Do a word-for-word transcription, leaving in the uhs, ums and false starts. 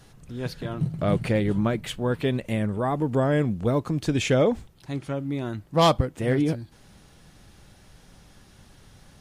Yes, Karen. Okay, your mic's working. And Rob O'Brien, welcome to the show. Thanks for having me on. Robert. There you go.